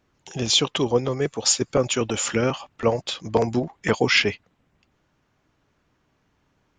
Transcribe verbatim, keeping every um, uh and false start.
Il est surtout renommé pour ses peintures de fleurs, plantes, bambous et rochers.